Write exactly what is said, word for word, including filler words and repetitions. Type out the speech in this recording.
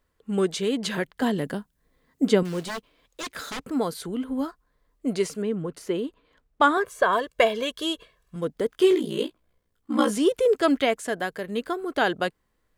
मुझे झटका लगा जब मुझे एक खत मौसूल हुआ जिसमें मुझसे पाँच साल पहले की मुद्दत के लिए मज़ीद इनकम टैक्स अदा करने का मुतालबा।